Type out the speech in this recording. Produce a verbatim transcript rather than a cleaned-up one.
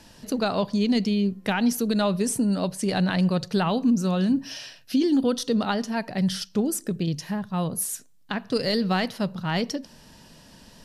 Sogar auch jene, die gar nicht so genau wissen, ob sie an einen Gott glauben sollen. Vielen rutscht im Alltag ein Stoßgebet heraus. Aktuell weit verbreitet.